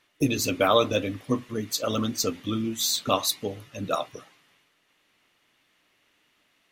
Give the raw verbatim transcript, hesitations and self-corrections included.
It is a ballad that incorporates elements of blues, gospel, and opera.